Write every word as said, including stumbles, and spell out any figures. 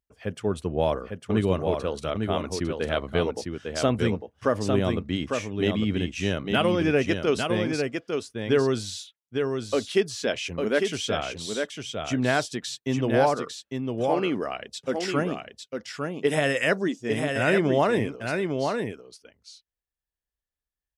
Head towards the water. Head towards Let me go on hotels dot com and see what they have available. See what they have Something available. preferably Something on the beach, preferably maybe even beach. a gym. Maybe Not only did I get those Not things, only did I get those things, there was there was a kids session a with kids exercise, session with exercise, gymnastics in gymnastics the water, in the water, pony rides, a pony train, rides, a train. It had everything. It had and I didn't even want any of those. And I didn't even want any of those things.